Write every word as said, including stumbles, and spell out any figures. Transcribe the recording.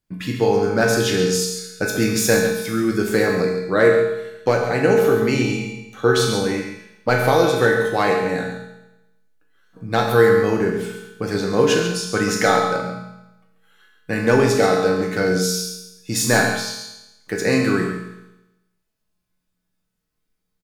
people and the messages that's being sent through the family, right? But I know for me, personally, my father's a very quiet man. Not very emotive with his emotions, but he's got them. And I know he's got them because he snaps, gets angry,